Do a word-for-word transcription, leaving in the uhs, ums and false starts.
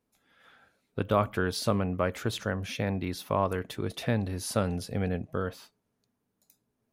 The Doctor is summoned by Tristram Shandy's father to attend his son's imminent birth.